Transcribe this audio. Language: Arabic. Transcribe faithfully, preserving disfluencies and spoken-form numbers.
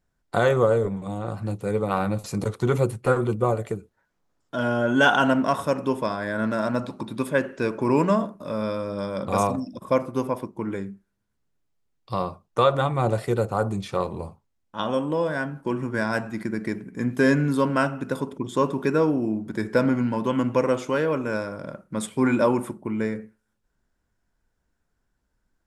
ايوه ايوه، ما احنا تقريبا على نفس، انت كنت دفعة التابلت بقى على كده. آه لا، انا مأخر دفعة، يعني انا انا كنت دفعة كورونا، آه بس انا اه أخرت دفعة في الكلية. اه، طيب يا عم على خير هتعدي ان شاء الله. على الله يا عم، كله بيعدي كده كده. انت ايه النظام معاك؟ بتاخد كورسات وكده وبتهتم بالموضوع من بره شوية، ولا مسحول الاول في الكلية؟